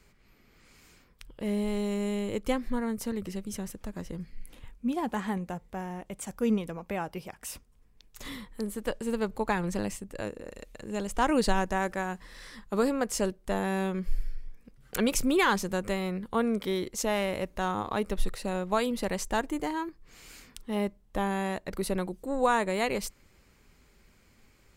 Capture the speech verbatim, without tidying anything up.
Et jah, ma arvan, et see oligi see viis aastat tagasi. Mida tähendab, et sa kõnnid oma pea tühjaks? Seda, seda peab kogema sellest, sellest aru saada, aga põhimõtteliselt äh, miks mina seda teen, ongi see, et ta aitab sükse vaimse restardi teha, et, et kui sa nagu kuu aega järjest